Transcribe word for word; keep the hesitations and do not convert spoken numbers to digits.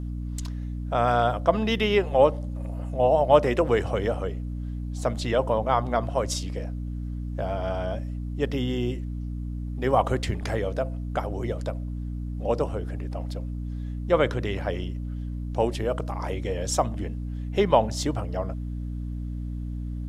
誒咁呢啲我我我哋都會去一去，甚至有一個啱啱開始嘅誒、啊、一啲，你話佢團契又得，教會又得，我都去佢哋當中，因為佢哋係抱住一個大嘅心願，希望小朋友啦。